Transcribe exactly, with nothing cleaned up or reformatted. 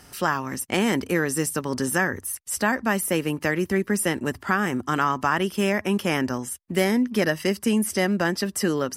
flowers, and irresistible desserts. Start by saving thirty-three percent with Prime on all body care and candles. Then get a fifteen-stem bunch of tulips